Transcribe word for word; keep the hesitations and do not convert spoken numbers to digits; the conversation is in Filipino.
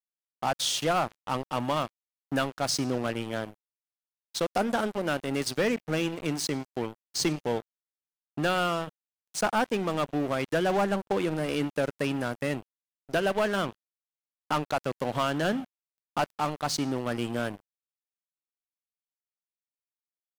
At siya ang ama ng kasinungalingan. So tandaan po natin, it's very plain and simple, simple na sa ating mga buhay, dalawa lang po yung na-entertain natin. Dalawa lang. Ang katotohanan at ang kasinungalingan.